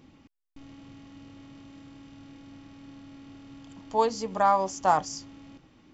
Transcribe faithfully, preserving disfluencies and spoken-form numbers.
поззи бравл старс